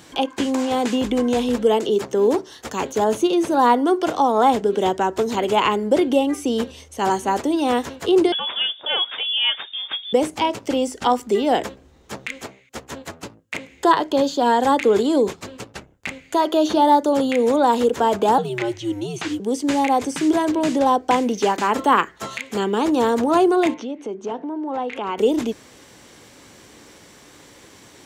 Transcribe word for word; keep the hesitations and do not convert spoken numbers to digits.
Aktingnya di dunia hiburan itu, Kak Chelsea Islan memperoleh beberapa penghargaan bergengsi, salah satunya Indonesia Best Actress of the Year. Kak Kesha Ratuliu. Kak Kesha Ratuliu lahir pada lima Juni seribu sembilan ratus sembilan puluh delapan di Jakarta. Namanya mulai melejit sejak memulai karir di